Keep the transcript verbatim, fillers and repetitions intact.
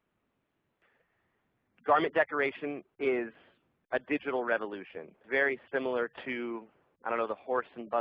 Garment decoration is a digital revolution, very similar to, I don't know, the horse and